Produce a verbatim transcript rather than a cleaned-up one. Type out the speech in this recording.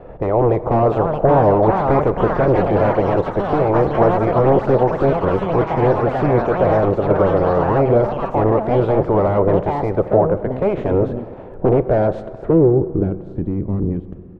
The only cause or quarrel which Peter pretended to have against the king was the uncivil treatment which he had received at the hands of the governor of Riga in refusing to allow him to see the fortifications when he passed through that city on his